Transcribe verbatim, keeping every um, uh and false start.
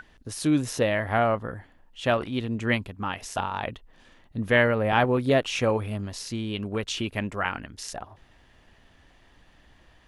The soothsayer, however, shall eat and drink at my side, and verily I will yet show him a sea in which he can drown himself.